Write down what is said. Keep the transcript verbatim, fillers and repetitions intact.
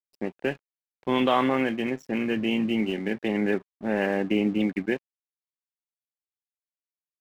metre. Bunun da ana nedeni senin de değindiğin gibi, benim de e, değindiğim gibi